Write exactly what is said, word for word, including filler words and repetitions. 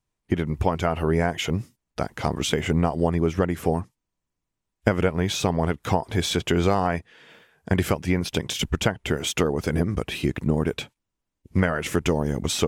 He didn't point out her reaction, that conversation not one he was ready for. Evidently someone had caught his sister's eye, and he felt the instinct to protect her stir within him, but he ignored it. Marriage for Doria was so